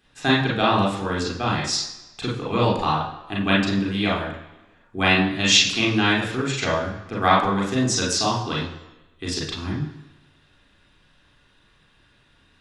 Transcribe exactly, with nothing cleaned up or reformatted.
thanked Abdallah for his advice, took the oil pot, and went into the yard. When, as she came nigh the first jar, the robber within said softly, "Is it time?"